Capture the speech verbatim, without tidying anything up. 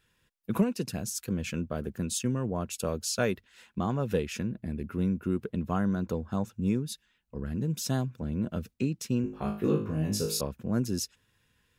According to tests commissioned by the consumer watchdog site Mamavation and the Green Group Environmental Health News, a random sampling of eighteen popular brands of soft lenses